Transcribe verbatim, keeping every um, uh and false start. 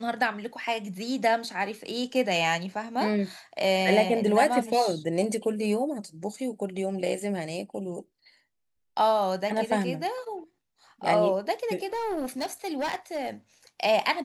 النهارده أعمل لكم حاجة جديدة مش عارف إيه كده يعني فاهمة؟ إمم. آآ لكن إنما دلوقتي فرض مش إن أنتِ كل يوم هتطبخي وكل يوم لازم هناكل و آه، ده أنا كده، فاهمة. كده و يعني آه، ده كده، ب كده وفي نفس الوقت آآ أنا